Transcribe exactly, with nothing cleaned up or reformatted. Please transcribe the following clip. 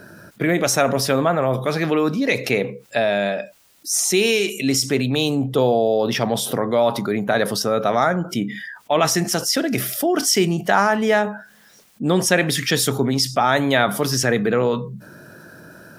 Prima di passare alla prossima domanda, una cosa che volevo dire è che eh, se l'esperimento, diciamo, ostrogotico in Italia fosse andato avanti, ho la sensazione che forse in Italia non sarebbe successo come in Spagna, forse sarebbero